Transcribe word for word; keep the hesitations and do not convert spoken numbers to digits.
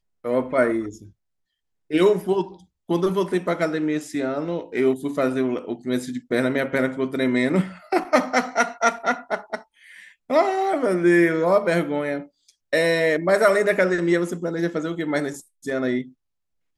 Opa, isso. Eu vou, quando eu voltei para academia esse ano, eu fui fazer o, o começo de perna, minha perna ficou tremendo. Ah, meu Deus, ó a vergonha. É, mas além da academia, você planeja fazer o que mais nesse ano aí?